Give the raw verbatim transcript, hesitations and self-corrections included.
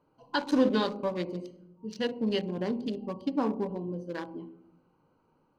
A trudno odpowiedzieć. Rzekł jednoręki i pokiwał głową bezradnie.